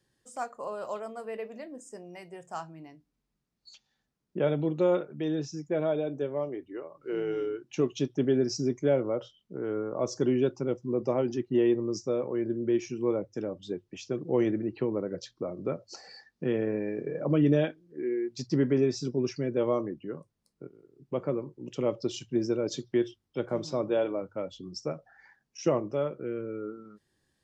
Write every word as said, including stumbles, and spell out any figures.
Oranı verebilir misin? Nedir tahminin? Yani burada belirsizlikler halen devam ediyor. Ee, çok ciddi belirsizlikler var. Ee, asgari ücret tarafında daha önceki yayınımızda on yedi bin beş yüz olarak telaffuz etmiştim. on yedi bin iki olarak açıklandı. Ee, ama yine e, ciddi bir belirsizlik oluşmaya devam ediyor. Ee, bakalım, bu tarafta sürprizlere açık bir rakamsal değer var karşımızda. Şu anda... E,